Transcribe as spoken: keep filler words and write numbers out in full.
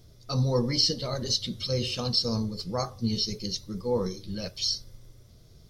A more recent artist who plays chanson with rock music is Grigory Leps.